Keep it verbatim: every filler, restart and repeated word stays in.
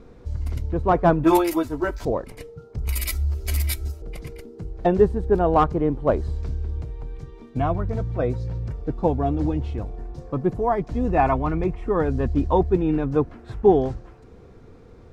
just like I'm doing with the ripcord. And this is going to lock it in place. Now we're going to place the Cobra on the windshield. But before I do that, I want to make sure that the opening of the spool